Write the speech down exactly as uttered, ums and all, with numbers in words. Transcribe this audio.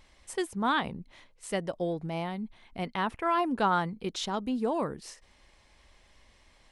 "This is mine," said the old man, "and after I am gone it shall be yours."